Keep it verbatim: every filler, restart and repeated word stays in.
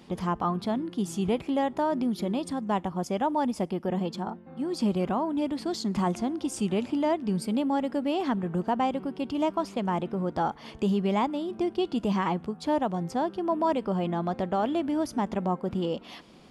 थाहा पाउँछन् कि सिरियल किलर त दिउँसो नै छतबाट खसेर मरिसकेको रहेछ। न्युज हेरेर उनीहरू सोच्न थाल्छन् कि सिरियल किलर दिउँसो नै मरेको भए हाम्रो ढोका बाहिरको केटीलाई कसले मारेको हो त। त्यही बेला नै त्यो केटी त्यहाँ आइपुग्छ र भन्छ कि म मरेको होइन, म त डरले बेहोस मात्र भएको थिएँ।